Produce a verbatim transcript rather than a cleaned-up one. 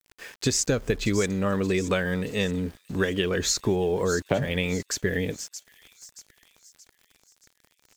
just stuff that you wouldn't normally learn in regular school or okay. training experience.